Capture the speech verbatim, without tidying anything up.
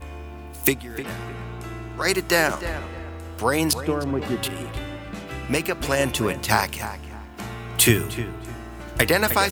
Figure it out. Write it down. Brainstorm with your team. Make a plan to attack it. Two. Identify